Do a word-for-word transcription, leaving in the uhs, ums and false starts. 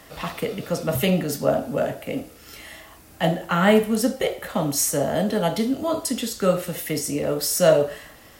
packet because my fingers weren't working. And I was a bit concerned and I didn't want to just go for physio. So